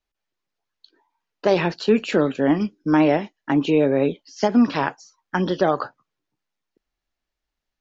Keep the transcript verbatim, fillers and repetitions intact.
They have two children, Maya and Yuri, seven cats, and a dog.